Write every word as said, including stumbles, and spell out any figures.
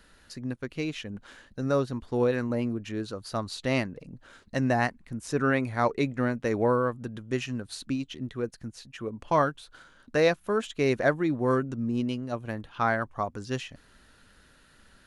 signification than those employed in languages of some standing, and that, considering how ignorant they were of the division of speech into its constituent parts, they at first gave every word the meaning of an entire proposition.